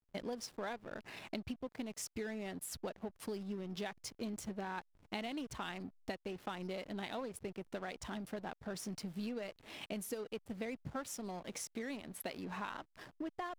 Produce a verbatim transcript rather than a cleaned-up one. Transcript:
It lives forever, and people can experience what hopefully you inject into that at any time that they find it. And I always think it's the right time for that person to view it. And so it's a very personal experience that you have. With that